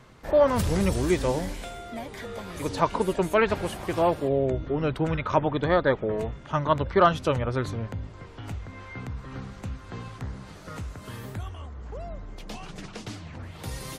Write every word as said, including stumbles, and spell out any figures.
스코어는 도민이가 올리죠. 이거 자크도 좀 빨리 잡고 싶기도 하고 오늘 도민이 가보기도 해야 되고 방간도 필요한 시점이라 슬슬.